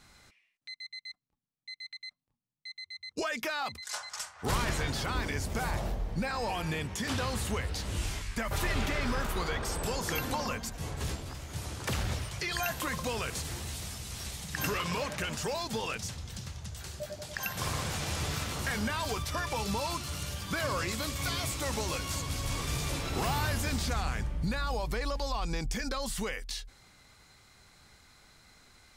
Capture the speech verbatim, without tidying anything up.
Wake up! Rise and Shine is back, now on Nintendo Switch. Defend Game Earth with explosive bullets, electric bullets, remote control bullets, and now with turbo mode, there are even faster bullets. Rise and Shine, now available on Nintendo Switch.